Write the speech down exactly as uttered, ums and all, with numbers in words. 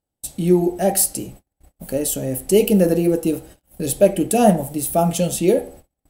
u xt. Okay, so I have taken the derivative with respect to time of these functions here,